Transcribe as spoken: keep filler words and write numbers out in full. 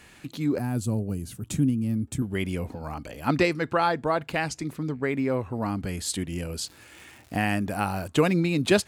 Thank you, as always, for tuning in to Radio Harambe. I'm Dave McBride, broadcasting from the Radio Harambe studios. And uh, joining me in just